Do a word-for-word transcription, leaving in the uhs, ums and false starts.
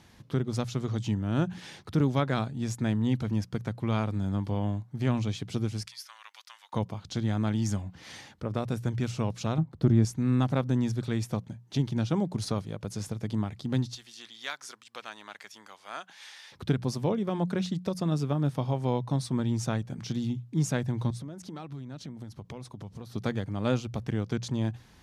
którego zawsze wychodzimy, który, uwaga, jest najmniej pewnie spektakularny, no bo wiąże się przede wszystkim z tą robotą w okopach, czyli analizą, prawda? To jest ten pierwszy obszar, który jest naprawdę niezwykle istotny. Dzięki naszemu kursowi A P C Strategii Marki będziecie wiedzieli, jak zrobić badanie marketingowe, które pozwoli wam określić to, co nazywamy fachowo consumer insightem, czyli insightem konsumenckim, albo inaczej mówiąc po polsku, po prostu tak jak należy, patriotycznie,